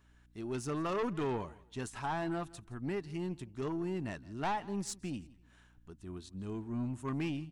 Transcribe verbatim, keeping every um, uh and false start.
It was a low door, just high enough to permit him to go in at lightning speed, but there was no room for me.